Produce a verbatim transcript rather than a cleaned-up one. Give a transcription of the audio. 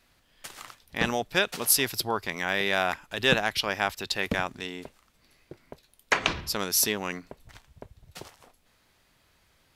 Animal pit. Let's see if it's working. I uh, I did actually have to take out the some of the ceiling.